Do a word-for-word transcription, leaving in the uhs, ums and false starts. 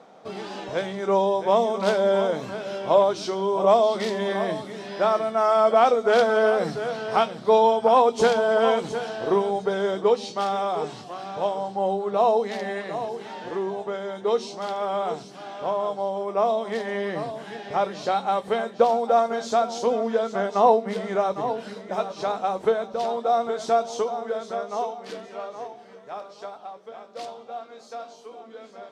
پیروان عاشورایی در نبرد حق و باطل رو به دشمن با مولایی رو به دشمن با مولایی در شعف دادن صد سوی منا میرد در شعف دادن صد سوی منا میرد در شعف دادن صد سوی منا